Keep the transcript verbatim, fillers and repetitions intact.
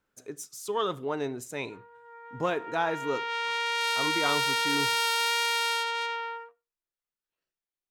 It's sort of one and the same. But guys, look, I'm gonna be honest with you.